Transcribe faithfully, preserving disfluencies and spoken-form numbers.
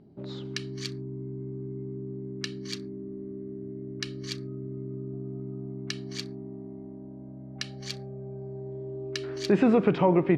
This is a photography